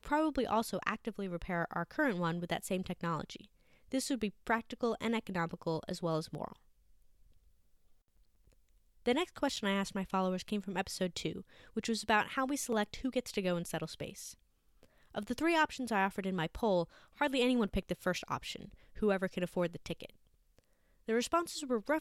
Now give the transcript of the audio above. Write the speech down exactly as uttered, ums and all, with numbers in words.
probably also actively repair our current one with that same technology. This would be practical and economical as well as moral. The next question I asked my followers came from episode two, which was about how we select who gets to go and settle space. Of the three options I offered in my poll, hardly anyone picked the first option, whoever could afford the ticket. The responses were roughly